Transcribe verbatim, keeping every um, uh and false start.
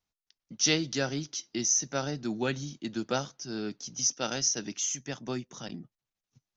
Jay Garrick est séparé de Wally et de Bart, euh, qui disparaissent avec Superboy Prime.